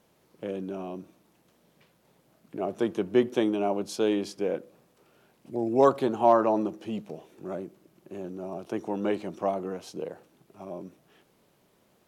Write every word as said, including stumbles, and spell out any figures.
And, um, you know, I think the big thing that I would say is that we're working hard on the people, right? And uh, I think we're making progress there. Um,